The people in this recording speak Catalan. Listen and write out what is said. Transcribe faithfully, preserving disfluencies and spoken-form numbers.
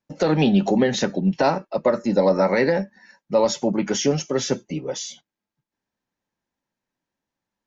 El termini comença a comptar a partir de la darrera de les publicacions preceptives.